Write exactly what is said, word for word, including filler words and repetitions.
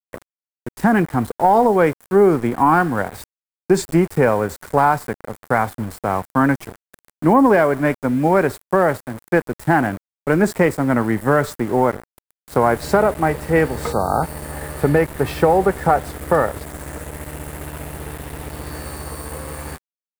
The tenon comes all the way through the armrest. This detail is classic of Craftsman-style furniture. Normally I would make the mortise first and fit the tenon, but in this case I'm going to reverse the order. So I've set up my table saw to make the shoulder cuts first.